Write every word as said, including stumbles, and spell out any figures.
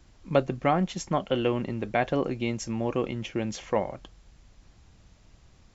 But the branch is not alone in the battle against motor insurance fraud.